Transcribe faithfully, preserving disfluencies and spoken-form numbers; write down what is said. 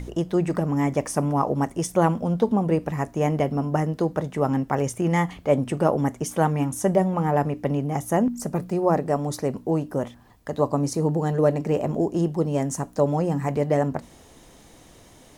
Itu juga mengajak semua umat Islam untuk memberi perhatian dan membantu perjuangan Palestina dan juga umat Islam yang sedang mengalami penindasan seperti warga Muslim Uighur. Ketua Komisi Hubungan Luar Negeri M U I Bunian Saptomo yang hadir dalam